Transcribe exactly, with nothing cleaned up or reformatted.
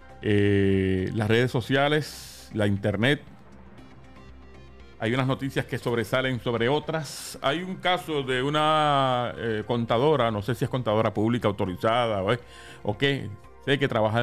eh, las redes sociales, la internet. Hay unas noticias que sobresalen sobre otras. Hay un caso de una eh, contadora, no sé si es contadora pública autorizada o, o qué, sé que trabaja